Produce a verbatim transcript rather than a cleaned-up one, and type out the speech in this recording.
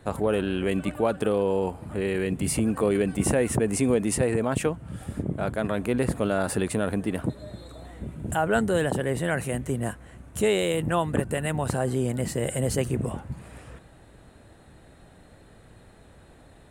a jugar el veinticuatro, eh, veinticinco y veintiséis, veinticinco y veintiséis de mayo acá en Ranqueles con la selección argentina. Hablando de la selección argentina, ¿qué nombres tenemos allí en ese, en ese equipo?